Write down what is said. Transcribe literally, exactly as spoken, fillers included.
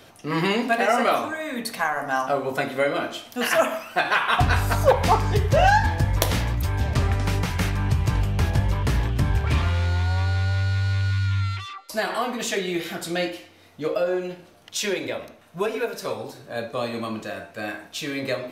Mm-hmm. But caramel. It's a crude caramel. Oh, well, thank you very much. Oh, sorry. Now, I'm going to show you how to make your own chewing gum. Were you ever told uh, by your mum and dad that chewing gum